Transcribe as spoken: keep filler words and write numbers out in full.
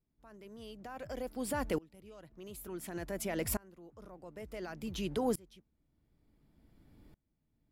Pandemiei, dar refuzate ulterior. Ministrul Sănătății Alexandru Rogobete la Digi douăzeci